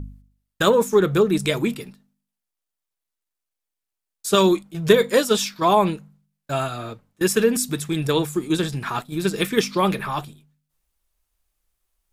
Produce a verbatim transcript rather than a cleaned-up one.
Devil Fruit abilities get weakened. So there is a strong uh, dissidence between Devil Fruit users and Haki users if you're strong in Haki.